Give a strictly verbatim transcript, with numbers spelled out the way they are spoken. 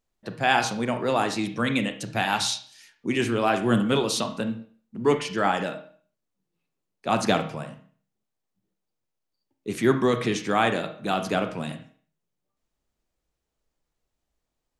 to pass, and we don't realize he's bringing it to pass. We just realize we're in the middle of something. The brook's dried up. God's got a plan. If your brook has dried up, God's got a plan.